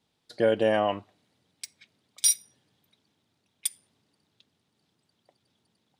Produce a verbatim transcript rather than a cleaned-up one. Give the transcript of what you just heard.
go down.